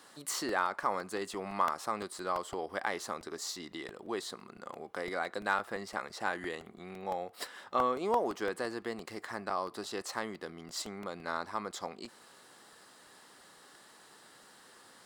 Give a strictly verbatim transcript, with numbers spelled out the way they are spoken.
一次啊，看完这一集，我马上就知道说我会爱上这个系列了。为什么呢？我可以来跟大家分享一下原因哦。呃，因为我觉得在这边你可以看到这些参与的明星们啊，他们从一